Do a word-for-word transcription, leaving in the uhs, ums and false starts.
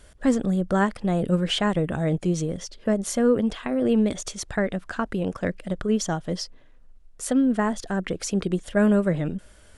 Presently a black night overshadowed our enthusiast, who had so entirely missed his part of copying clerk at a police office. Some vast object seemed to be thrown over him.